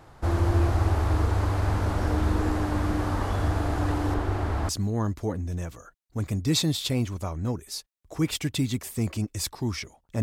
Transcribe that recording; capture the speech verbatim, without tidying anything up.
It's more important than ever. When conditions change without notice, quick strategic thinking is crucial. And